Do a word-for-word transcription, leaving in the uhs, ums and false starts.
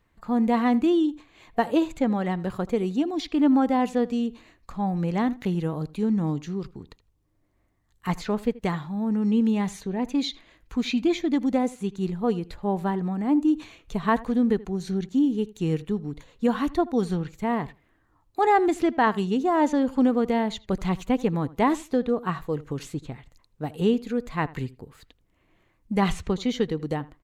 تکان دهنده‌ای و احتمالاً به خاطر یه مشکل مادرزادی کاملاً غیرعادی و ناجور بود. اطراف دهان و نیمی از صورتش پوشیده شده بود از زگیل‌های تاول مانندی که هر کدوم به بزرگی یک گردو بود یا حتی بزرگتر. اونم مثل بقیه اعضای خانواده‌اش با تک تک ما دست داد و احوال پرسی کرد و عید رو تبریک گفت. دست پاچه شده بودم